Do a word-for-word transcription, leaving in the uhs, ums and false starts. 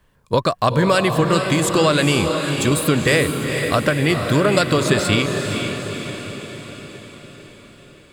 ఒక అభిమాని ఫోటో తీసుకోవాలని చూస్తుంటే అతడిని దూరంగా తోసేసి.